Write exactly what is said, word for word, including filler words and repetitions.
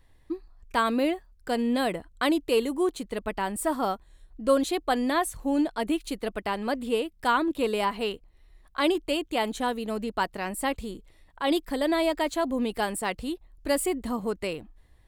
तामिळ, कन्नड आणि तेलुगू चित्रपटांसह दोनशे पन्नासहून अधिक चित्रपटांमध्ये काम केले आहे आणि ते त्यांच्या विनोदी पात्रांसाठी आणि खलनायकाच्या भूमिकांसाठी प्रसिद्ध होते.